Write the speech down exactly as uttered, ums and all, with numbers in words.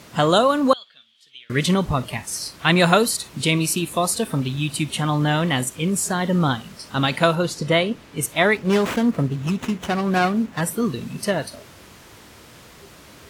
Hello and welcome to the Original Podcast. I'm your host, Jamie C. Foster from the YouTube channel known as Inside a Mind. And my co-host today is Eric Nielsen from the YouTube channel known as The Looney Turtle.